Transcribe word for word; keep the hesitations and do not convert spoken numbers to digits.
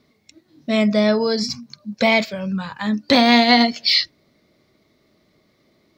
Man, that was bad for him. I'm back.